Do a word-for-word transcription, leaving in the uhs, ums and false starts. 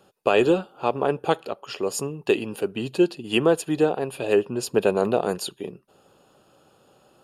Beide haben einen Pakt abgeschlossen, der ihnen verbietet, jemals wieder ein Verhältnis miteinander einzugehen.